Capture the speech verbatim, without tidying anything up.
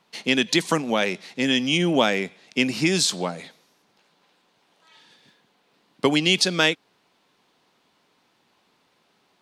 in a different way, in a new way, in his way. But we need to make